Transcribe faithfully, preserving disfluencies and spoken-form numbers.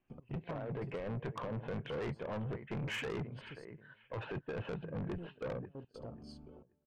Try again to concentrate on the pink shades of the desert and its stone.